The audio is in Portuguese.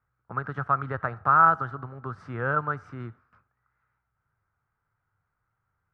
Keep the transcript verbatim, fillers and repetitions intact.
Um momento onde a família está em paz, onde todo mundo se ama e se